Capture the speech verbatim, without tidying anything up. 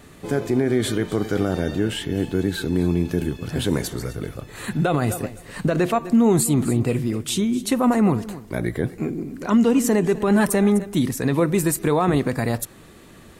Da, tinere, ești reporter la radio și ai dorit să-mi iei un interviu. Așa mi-ai spus la telefon. Da, maestre, dar de fapt nu un simplu interviu, ci ceva mai mult. Adică? Am dorit să ne depănați amintiri, să ne vorbiți despre oamenii pe care i-ați